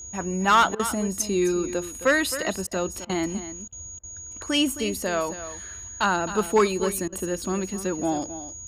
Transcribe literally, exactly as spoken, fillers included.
have not listened to the first episode ten, please do so uh, before you listen to this one, because it won't